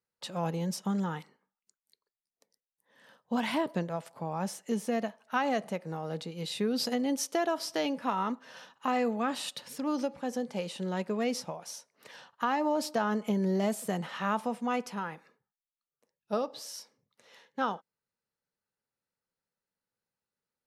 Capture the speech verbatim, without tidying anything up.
to audience online. What happened, of course, is that I had technology issues, and instead of staying calm, I rushed through the presentation like a racehorse. I was done in less than half of my time. Oops. Now,